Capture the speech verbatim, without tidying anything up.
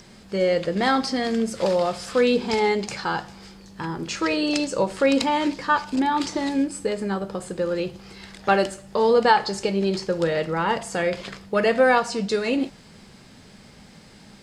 They're the mountains or freehand cut um, trees or freehand cut mountains. There's another possibility. But it's all about just getting into the word, right? So whatever else you're doing,